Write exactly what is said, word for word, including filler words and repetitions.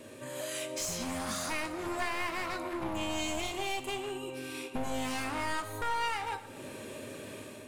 向往你的年华。